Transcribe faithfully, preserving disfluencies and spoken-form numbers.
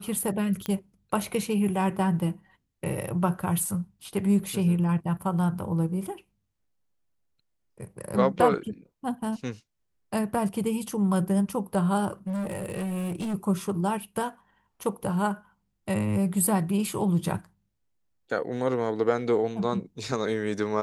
gerekirse belki başka şehirlerden de e, bakarsın. İşte büyük Hı hı. şehirlerden falan da olabilir. E, Abla, Belki hı, e, belki de hiç ummadığın çok daha e, iyi koşullarda çok daha e, güzel bir iş olacak. ya umarım abla, ben de ondan yana ümidim